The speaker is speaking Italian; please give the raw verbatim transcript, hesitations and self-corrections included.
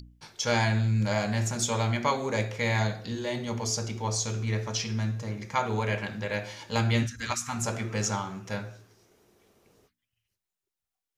Cioè, n- eh, nel senso, la mia paura è che il legno possa tipo assorbire facilmente il calore e rendere l'ambiente della stanza più pesante.